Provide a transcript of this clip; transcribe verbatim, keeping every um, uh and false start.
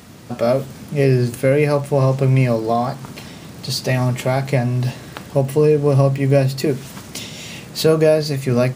About. It is very helpful, helping me a lot to stay on track, and hopefully it will help you guys too. So guys, if you like